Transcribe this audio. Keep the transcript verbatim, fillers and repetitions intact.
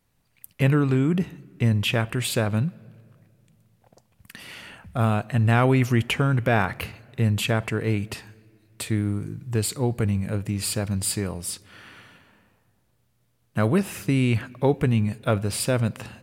interlude in chapter seven. Uh, and now we've returned back in chapter eight to this opening of these seven seals. Now, with the opening of the seventh